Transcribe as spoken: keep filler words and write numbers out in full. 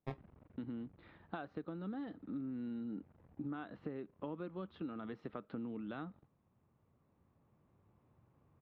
Mh-mh. Ah, secondo me, mhmm, ma se Overwatch non avesse fatto nulla